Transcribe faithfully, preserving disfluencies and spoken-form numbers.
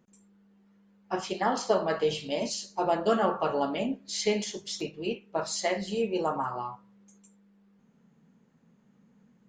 A finals del mateix mes abandona el Parlament sent substituït per Sergi Vilamala.